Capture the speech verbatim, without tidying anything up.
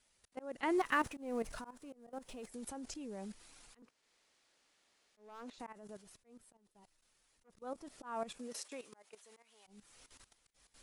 They would end the afternoon with coffee and little cakes in some tea room, and the long shadows of the spring sunset, with wilted flowers from the street markets in their hands.